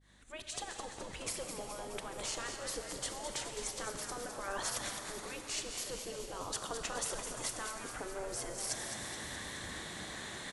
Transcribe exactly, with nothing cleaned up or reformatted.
Reached an open piece of moorland where the shadows of the tall trees danced on the grass and great shoots of bluebells contrasted with the starry primroses.